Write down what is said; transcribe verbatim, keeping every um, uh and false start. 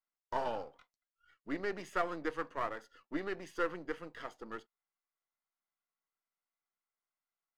all. We may be selling different products. We may be serving different customers.